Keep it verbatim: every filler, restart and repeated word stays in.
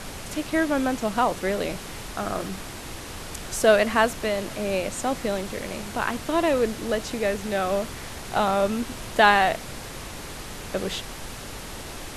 take care of my mental health, really. Um, so it has been a self-healing journey, but I thought I would let you guys know um, that I was